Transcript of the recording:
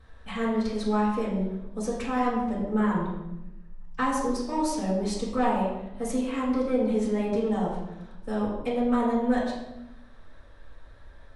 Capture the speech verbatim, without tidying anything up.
He handed his wife in was a triumphant man, as was also Mister Grey, as he handed in his lady love, though in a manner much